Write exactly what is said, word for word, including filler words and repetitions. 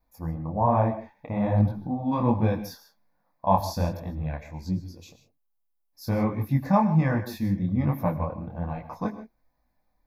three in the y, and a little bit offset in the actual z position. So if you come here to the Unify button and I click